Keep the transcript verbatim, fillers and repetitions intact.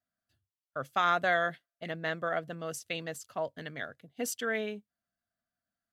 her father, and a member of the most famous cult in American history.